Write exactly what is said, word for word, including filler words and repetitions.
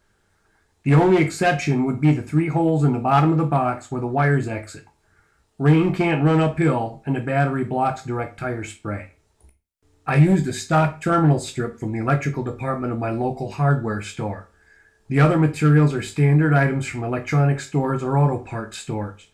The only exception would be the three holes in the bottom of the box where the wires exit. Rain can't run uphill and the battery blocks direct tire spray. I used a stock terminal strip from the electrical department of my local hardware store. The other materials are standard items from electronic stores or auto parts stores.